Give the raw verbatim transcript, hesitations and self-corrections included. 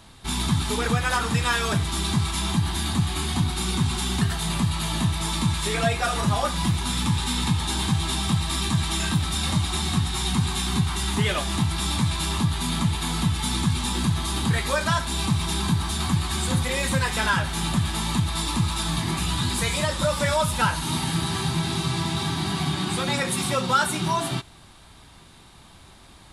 Súper buena la rutina de hoy. Síguelo ahí, Carlos, por favor. Síguelo. Recuerda suscribirse al canal. Seguir al profe Oscar. Son ejercicios básicos